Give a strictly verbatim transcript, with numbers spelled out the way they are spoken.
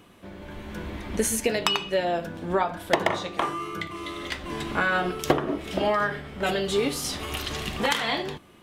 This is gonna be the rub for the chicken. Um, more lemon juice. Then